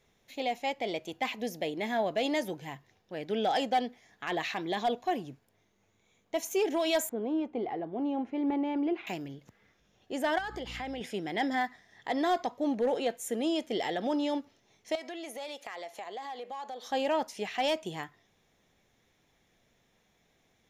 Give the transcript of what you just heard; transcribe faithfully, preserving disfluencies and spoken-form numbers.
الخلافات التي تحدث بينها وبين زوجها، ويدل أيضا على حملها القريب. تفسير رؤية صينية الألمنيوم في المنام للحامل. إذا رأت الحامل في منامها أنها تقوم برؤية صينية الألمنيوم فيدل ذلك على فعلها لبعض الخيرات في حياتها،